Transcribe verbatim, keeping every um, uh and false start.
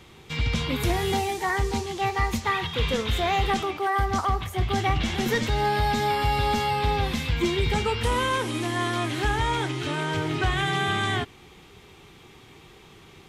見つめるがんで逃げ出したって女性が心の奥底でうずくゆりかごから